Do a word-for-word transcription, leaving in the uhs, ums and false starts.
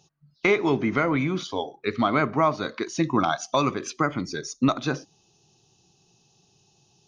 It will be very useful if my web browser could synchronize all of its preferences, not just